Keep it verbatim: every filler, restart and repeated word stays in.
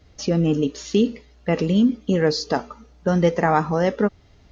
Nació en Leipzig, Berlín y Rostock, donde trabajó de profesor.